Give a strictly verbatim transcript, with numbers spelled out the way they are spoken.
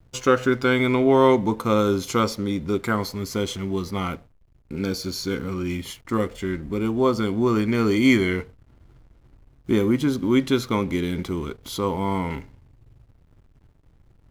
structured thing in the world, because trust me, the counseling session was not necessarily structured, but it wasn't willy-nilly either. Yeah, we just we just gonna get into it. So um